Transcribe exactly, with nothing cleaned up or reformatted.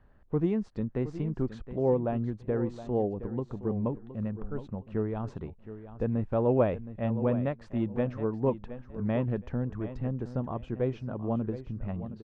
For the instant, they seemed to explore Lanyard's very soul with a look of remote and impersonal curiosity. Then they fell away, and when next the adventurer looked, the man had turned to attend to some observation of one of his companions.